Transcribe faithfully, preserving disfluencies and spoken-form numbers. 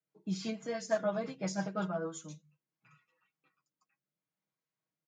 Isiltze ezer hoberik esateko ez baduzu.